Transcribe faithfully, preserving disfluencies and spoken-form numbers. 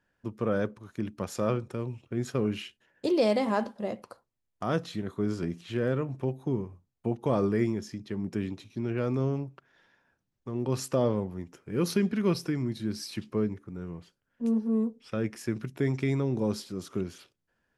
do pra época que ele passava, então pensa hoje. Ele era errado pra época. Ah, tinha coisas aí que já era um pouco, pouco além, assim, tinha muita gente que não- já não, não gostava muito. Eu sempre gostei muito de assistir Pânico, né, moça? Uhum. Sabe que sempre tem quem não goste das coisas.